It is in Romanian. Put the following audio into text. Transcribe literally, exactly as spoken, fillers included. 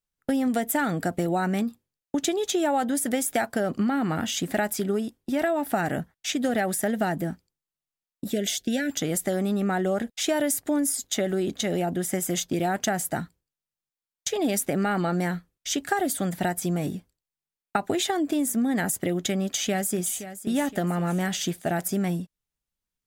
îi învăța încă pe oameni, ucenicii i-au adus vestea că mama și frații lui erau afară și doreau să-l vadă. El știa ce este în inima lor și a răspuns celui ce îi adusese știrea aceasta: Cine este mama mea și care sunt frații mei? Apoi și-a întins mâna spre ucenici și a zis: Iată mama mea și frații mei.